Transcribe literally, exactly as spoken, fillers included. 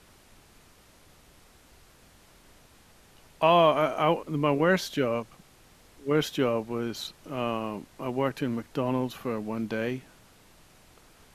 Oh, I, I, my worst job, worst job was um, I worked in McDonald's for one day,